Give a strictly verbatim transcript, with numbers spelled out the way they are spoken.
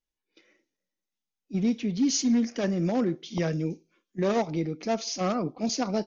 Il étudie simultanément le piano, l'orgue et le clavecin au conservatoire.